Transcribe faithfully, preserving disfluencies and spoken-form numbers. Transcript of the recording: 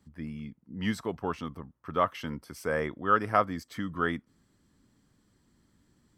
the musical portion of the production to say, we already have these two great